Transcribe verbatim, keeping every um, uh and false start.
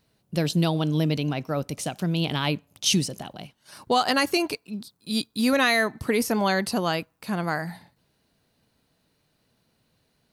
there's no one limiting my growth except for me. And I choose it that way. Well, and I think y- you and I are pretty similar to like kind of our